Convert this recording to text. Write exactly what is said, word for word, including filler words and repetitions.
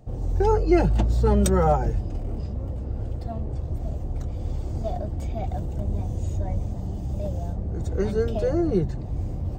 Can't you, sun-dry? Little tit of the next sofa. It is indeed.